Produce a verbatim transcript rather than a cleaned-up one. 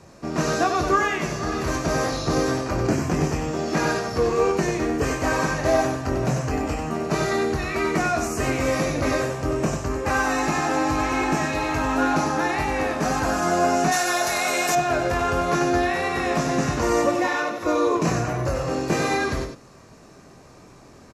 Number three.